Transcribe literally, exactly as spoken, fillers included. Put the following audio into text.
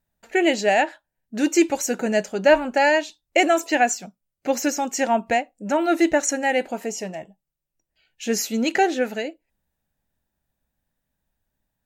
plus légère, d'outils pour se connaître davantage et d'inspiration, pour se sentir en paix dans nos vies personnelles et professionnelles. Je suis Nicole Gevrey.